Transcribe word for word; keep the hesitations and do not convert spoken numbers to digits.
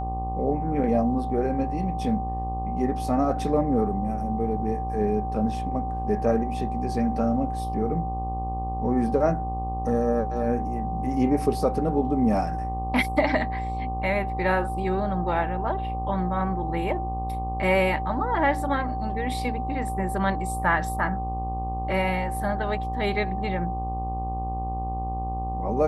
olmuyor. Yalnız göremediğim için gelip sana açılamıyorum. Yani böyle bir e, tanışmak, detaylı bir şekilde seni tanımak istiyorum. O yüzden e, e, bir, iyi bir fırsatını buldum yani. Evet, biraz yoğunum bu aralar ondan dolayı. Ee, ama her zaman görüşebiliriz ne zaman istersen. Ee, sana da vakit ayırabilirim. Vallahi